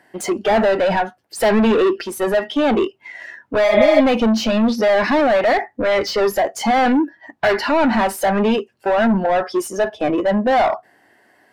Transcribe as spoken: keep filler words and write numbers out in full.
together they have seventy-eight pieces of candy, where then they can change their highlighter where it shows that Tim or Tom has seventy-four more pieces of candy than Bill.